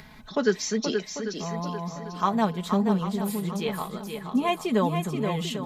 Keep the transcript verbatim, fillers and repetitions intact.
或者慈姐，慈姐，慈姐。好，那我就称呼您是慈姐好了。您还记得我们怎么认识吗？